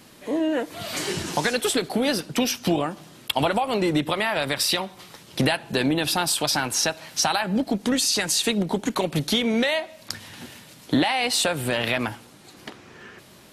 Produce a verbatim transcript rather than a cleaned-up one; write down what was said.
On connaît tous le quiz Touche pour un. On va aller voir une des, des premières versions qui date de mille neuf cent soixante-sept. Ça a l'air beaucoup plus scientifique, beaucoup plus compliqué, mais l'est-ce vraiment?